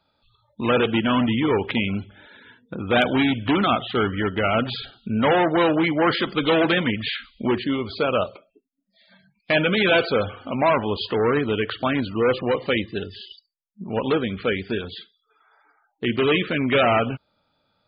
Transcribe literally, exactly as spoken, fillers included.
Let it be known to you, O king, that we do not serve your gods, nor will we worship the gold image which you have set up. And to me, that's a, a marvelous story that explains to us what faith is, what living faith is. A belief in God